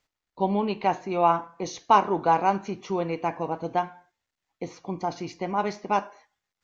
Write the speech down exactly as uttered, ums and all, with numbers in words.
Komunikazioa esparru garrantzitsuenetako bat da, hezkuntza sistema beste bat.